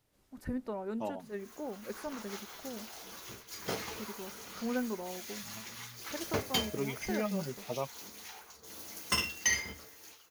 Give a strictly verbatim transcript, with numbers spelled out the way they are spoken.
어, 재밌더라. 연출도 어. 재밌고 액션도 되게 좋고 되게 좋았어. 동생도 나오고 캐릭터 싸움이 그러기 확실히 킬량을 좋았어. 받았고